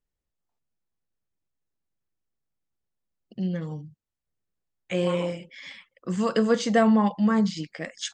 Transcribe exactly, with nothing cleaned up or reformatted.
Não. É, vou- eu vou te dar uma, uma dica.